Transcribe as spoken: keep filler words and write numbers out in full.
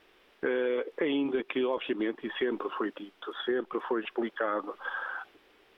uh, ainda que, obviamente, e sempre foi dito, sempre foi explicado,